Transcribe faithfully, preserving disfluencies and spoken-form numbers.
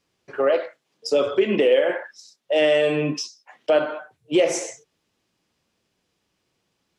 correct? So I've been there, and but yes,